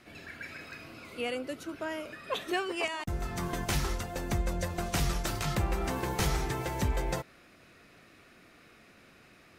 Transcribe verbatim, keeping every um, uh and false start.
Earring तो छुपा है, छुप गया।